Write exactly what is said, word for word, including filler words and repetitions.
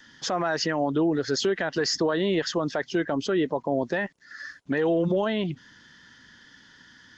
consommation d'eau. Là. C'est sûr, quand le citoyen il reçoit une facture comme ça, il n'est pas content. Mais au moins,